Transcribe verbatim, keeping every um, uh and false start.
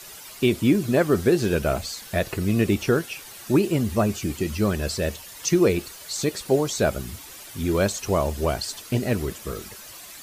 If you've never visited us at Community Church, we invite you to join us at two eight six four seven U S twelve West in Edwardsburg.